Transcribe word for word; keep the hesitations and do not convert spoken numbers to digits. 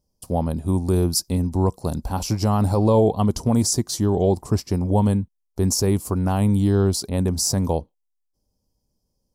woman who lives in Brooklyn. Pastor John, hello. I'm a twenty-six-year-old Christian woman, been saved for nine years and am single.